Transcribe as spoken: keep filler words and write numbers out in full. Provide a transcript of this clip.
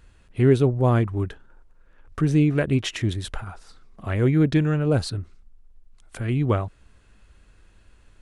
Here is a wide wood. Prithee, let each choose his path. I owe you a dinner and a lesson. Fare ye well.